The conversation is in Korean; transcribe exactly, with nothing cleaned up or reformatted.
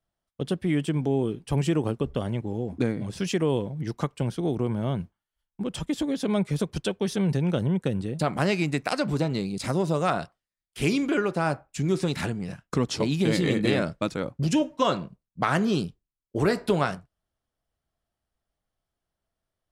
어차피 요즘 뭐 정시로 갈 것도 아니고 네. 뭐 수시로 육학점 쓰고 그러면 뭐 자기소개서만 계속 붙잡고 있으면 되는 거 아닙니까 이제? 자 만약에 이제 따져보자는 얘기. 자소서가 개인별로 다 중요성이 다릅니다. 그렇죠. 이게 핵심인데요. 네, 네, 네. 맞아요. 무조건 많이 오랫동안